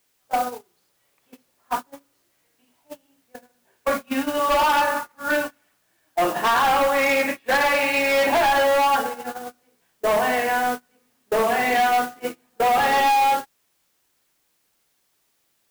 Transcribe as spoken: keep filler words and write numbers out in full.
expose his puppet behavior, for you are proof of how we betrayed her loyalty, loyalty, loyalty, loyalty.